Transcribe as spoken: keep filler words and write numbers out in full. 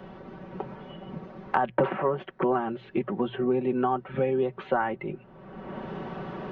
At the first glance it was really not very exciting.